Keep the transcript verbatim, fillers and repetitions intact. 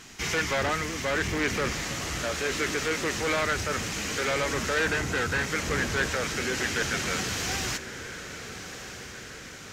बारान बारिश हुई सर, आप देख सकते बिल्कुल फुल आ रहा है सर। फिलहाल हम लोग डैम पे डैम बिल्कुल इंटरेस्ट है, उसके लिए भी इंटरेस्ट है सर।